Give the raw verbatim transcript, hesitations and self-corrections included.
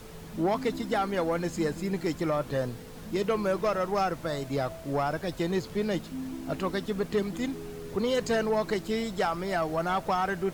woke chi jam ya wone siasini ke chiloten yedo me goro ruar pe dia kwar ka chen spinach atoka chi betemtin kuni eten woke chi jam ya wona kwar du